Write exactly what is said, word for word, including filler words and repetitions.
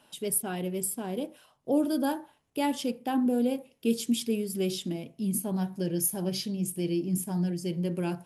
vesaire vesaire. Orada da gerçekten böyle geçmişle yüzleşme, insan hakları, savaşın izleri, insanlar üzerinde bırak,